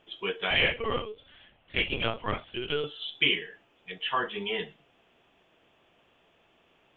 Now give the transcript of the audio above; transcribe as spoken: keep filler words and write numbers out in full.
with Diagoras taking up Rathuda's spear and charging in.